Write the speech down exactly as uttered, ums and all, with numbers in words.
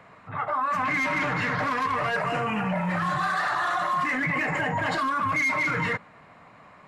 तुझको